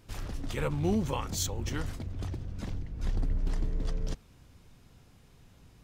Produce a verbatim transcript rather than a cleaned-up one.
Get a move on, soldier.